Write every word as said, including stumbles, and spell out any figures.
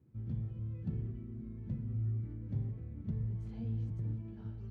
Taste of blood.